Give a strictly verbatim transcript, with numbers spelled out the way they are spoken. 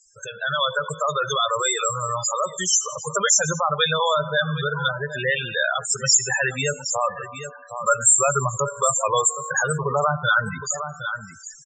لكن انا وقتها كنت اقدر اجيب عربيه لو انا ما خلصتش كنت بس هجيب عربيه اللي هو فاهم برمي الحاجات اللي هي العفش ماشي دي حاليا صعبه. بعد بعد ما خطبت بقى خلاص الحاجات كلها راحت من عندي راحت من عندي